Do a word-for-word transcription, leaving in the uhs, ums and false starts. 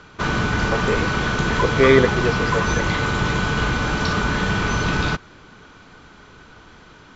Ok, ¿por qué elegirías esa opción?